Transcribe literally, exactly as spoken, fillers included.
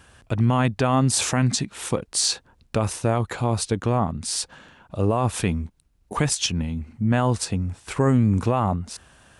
At my dance-frantic foot doth thou cast a glance, a laughing, questioning, melting, thrown glance?